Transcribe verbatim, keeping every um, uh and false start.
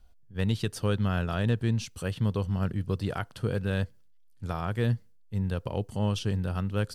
Wenn ich jetzt heute mal alleine bin, sprechen wir doch mal über die aktuelle Lage in der Baubranche, in der Handwerksbranche.